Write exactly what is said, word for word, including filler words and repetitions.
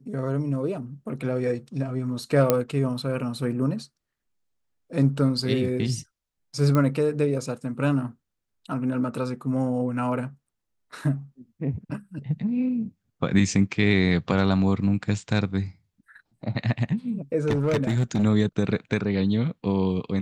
iba a ver a mi novia, porque la, había, la habíamos quedado de que íbamos a vernos hoy lunes. Ok, ok. Entonces, se supone que debía estar temprano. Al final me atrasé como una hora. Pa- Dicen que para el amor nunca es tarde. Esa ¿Qué, es qué te buena. dijo tu novia? ¿Te, re- te regañó o, o